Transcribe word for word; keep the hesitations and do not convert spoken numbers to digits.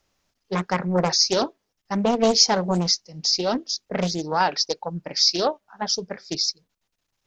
La carburació també deixa algunes tensions residuals de compressió a la superfície.